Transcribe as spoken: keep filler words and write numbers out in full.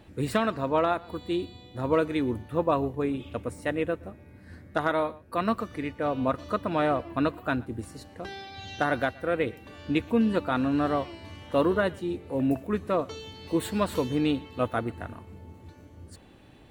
ଭୀଷଣ ଧବଳାକୃତି ଧବଳଗିରି ଉର୍ଦ୍ଧ୍ୱବାହୁ ହୋଇ ତପସ୍ୟା ନିରତ। ତାହାର କନକ କିରୀଟ ମର୍କତମୟ କନକ କାନ୍ତି ବିଶିଷ୍ଟ। ତାହାର ଗାତ୍ରରେ ନିକୁଞ୍ଜ କାନନର ତରୁରାଜି ଓ ମୁକୁଳିତ କୁସୁମ ଶୋଭିନୀ ଲତାବିତାନ।